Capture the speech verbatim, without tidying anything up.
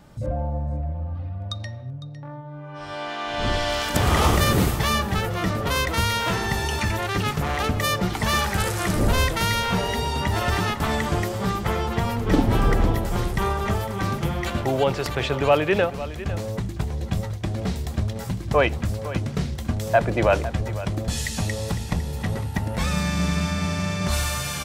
Who wants a special Diwali dinner? Wait, wait. Happy Diwali. Happy Diwali.